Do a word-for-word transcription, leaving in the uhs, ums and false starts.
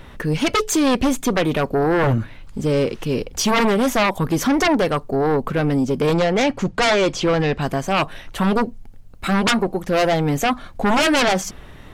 그 해비치 페스티벌이라고 음. 이제 이렇게 지원을 해서 거기 선정돼갖고 그러면 이제 내년에 국가의 지원을 받아서 전국 방방곡곡 돌아다니면서 공연을 할 수